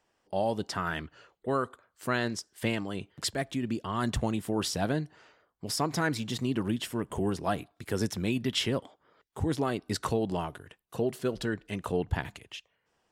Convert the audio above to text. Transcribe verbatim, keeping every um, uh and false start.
all the time. Work, friends, family expect you to be on twenty-four seven. Well, sometimes you just need to reach for a Coors Light because it's made to chill. Coors Light is cold lagered, cold filtered, and cold packaged.